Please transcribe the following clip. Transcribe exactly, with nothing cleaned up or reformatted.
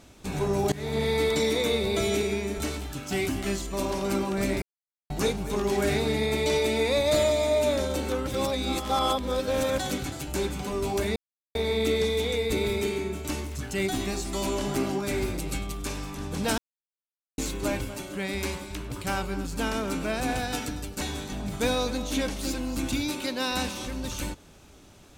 For a wave to take this boat away, waiting for a wave. The noise of there, waiting for a wave to take this boat away. The night is black gray, the cabin's now a bed, building ships and teak and ash from the ship.